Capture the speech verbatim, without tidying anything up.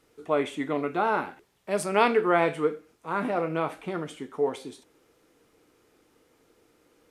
place you're going to die. As an undergraduate, I had enough chemistry courses